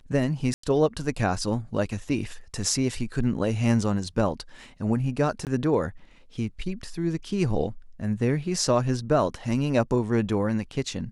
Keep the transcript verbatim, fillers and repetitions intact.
Then he stole up to the castle, like a thief, to see if he couldn't lay hands on his belt, and when he got to the door, he peeped through the keyhole, and there he saw his belt hanging up over a door in the kitchen,